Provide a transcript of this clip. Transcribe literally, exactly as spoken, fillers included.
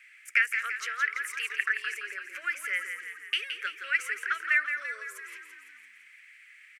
Guys, while John and Stephen are using their voices and the voices of their wolves